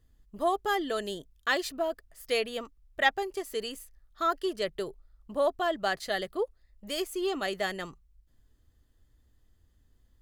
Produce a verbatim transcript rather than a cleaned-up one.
భోపాల్ లోని ఐష్బాగ్ స్టేడియం ప్రపంచ series hockey జట్టు భోపాల్ బాద్షాలకు దేశీయ మైదానం.